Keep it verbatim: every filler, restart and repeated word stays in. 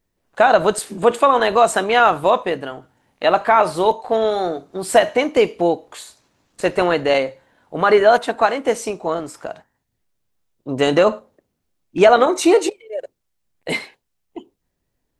Cara, vou te, vou te falar um negócio. A minha avó, Pedrão, ela casou com uns setenta e poucos, pra você ter uma ideia. O marido dela tinha quarenta e cinco anos, cara. Entendeu? E ela não tinha dinheiro.